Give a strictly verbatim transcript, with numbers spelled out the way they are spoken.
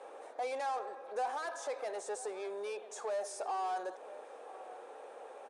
Now, you know, the hot chicken is just a unique twist on the